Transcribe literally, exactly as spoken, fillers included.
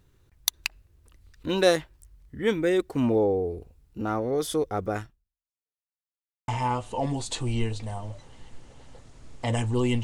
Nde Wimbe kumo na also aba. I have almost two years now, and I really enjoyed